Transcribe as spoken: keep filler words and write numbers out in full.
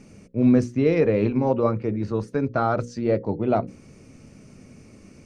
un mestiere e il modo anche di sostentarsi, ecco, quella